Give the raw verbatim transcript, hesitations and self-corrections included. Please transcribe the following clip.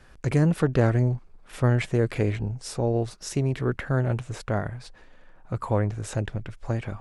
Again for doubting furnish the occasion souls seeming to return unto the stars, according to the sentiment of Plato.